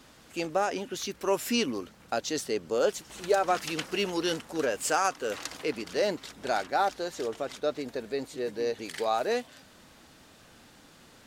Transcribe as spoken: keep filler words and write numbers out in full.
schimba inclusiv profilul acestei bălți. Ea va fi în primul rând curățată, evident, dragată, se vor face toate intervențiile de rigoare.